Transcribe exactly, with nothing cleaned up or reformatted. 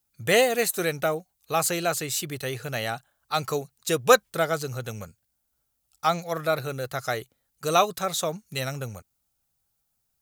बे रेस्टुरेन्टाव लासै-लासै सिबिथाय होनाया आंखौ जोबोद रागा जोंहोदोंमोन। आं अर्डार होनो थाखाय गोलावथार सम नेनांदोंमोन।